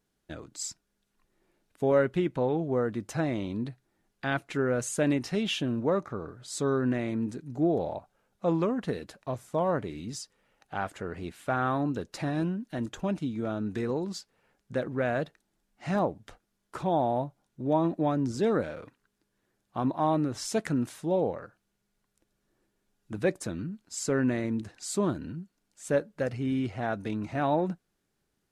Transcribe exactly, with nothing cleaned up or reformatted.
Notes. Four people were detained after a sanitation worker surnamed Guo alerted authorities after he found the ten and twenty yuan bills that read, "Help, call one one zero. I'm on the second floor." The victim, surnamed Sun, said that he had been held